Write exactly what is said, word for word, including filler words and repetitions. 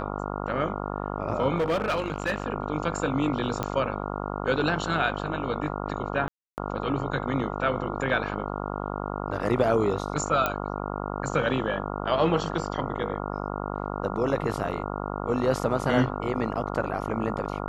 تمام. آه. فهم بره اول ما تسافر بتقوم فاكسه لمين؟ للي سفرها، بيقعد يقول لها مش انا مش انا اللي وديتك وبتاع، فتقول له فكك مني وبتاع وترجع لحبيبها. ده غريبه قوي يا اسطى، قصه قصه غريبه يعني، اول ما اشوف قصه حب كده يعني. طب بقول لك ايه سعيد، قول لي يا اسطى مثلا ايه من اكتر الافلام اللي انت بتحبها